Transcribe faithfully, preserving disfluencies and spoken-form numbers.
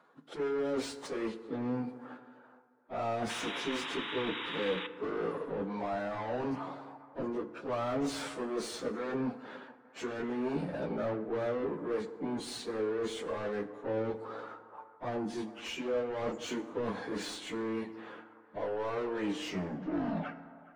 Curious taking a statistical paper of my own on the plans for the Southern Journey and a well-written series article on the geological history of our region.